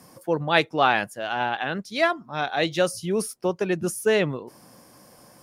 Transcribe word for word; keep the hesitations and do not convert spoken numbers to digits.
for my clients. Uh, and yeah, I, I just use totally the same.